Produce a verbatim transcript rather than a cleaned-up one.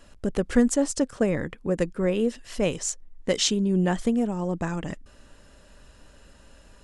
but the princess declared with a grave face that she knew nothing at all about it.